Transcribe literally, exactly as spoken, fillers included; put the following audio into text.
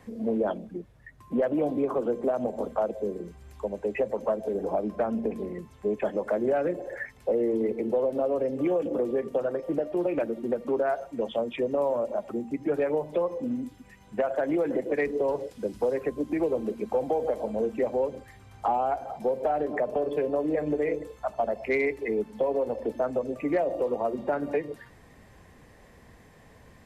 muy amplio. Y había un viejo reclamo por parte de, como te decía, por parte de los habitantes de, de esas localidades. Eh, el gobernador envió el proyecto a la legislatura y la legislatura lo sancionó a principios de agosto y ya salió el decreto del Poder Ejecutivo donde se convoca, como decías vos, a votar el catorce de noviembre para que eh, todos los que están domiciliados, todos los habitantes,